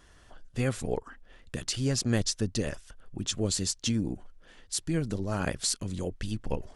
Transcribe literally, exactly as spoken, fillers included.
Therefore, that he has met the death which was his due, spare the lives of your people.